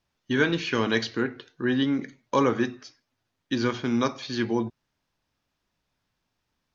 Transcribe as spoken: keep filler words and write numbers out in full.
Even if you're an expert, reading all of it is often not feasible.